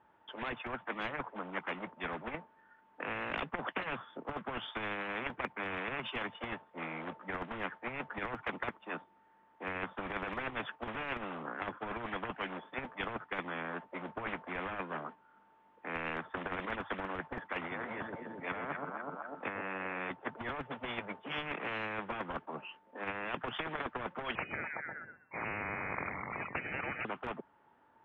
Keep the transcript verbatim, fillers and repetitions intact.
Έτσι ώστε να έχουμε μια καλή πληρωμή. Ε, από χτες, όπως ε, είπατε, έχει αρχίσει η πληρωμή αυτή. Πληρώθηκαν κάποιες ε, συνδεδεμένες που δεν αφορούν εδώ το νησί. Πληρώθηκαν ε, στην υπόλοιπη Ελλάδα ε, συνδεδεμένες σε μονοετής καλλιέργειες ε, και πληρώθηκε η ειδική ε, Βάβακος. Ε, από σήμερα το απόγευμα